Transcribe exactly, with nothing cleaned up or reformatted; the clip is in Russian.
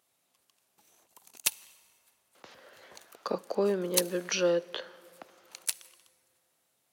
какой у меня бюджет